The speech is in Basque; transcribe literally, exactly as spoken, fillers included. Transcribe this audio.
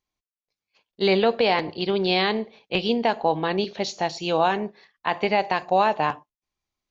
Lelopean Iruñean egindako manifestazioan ateratakoa da.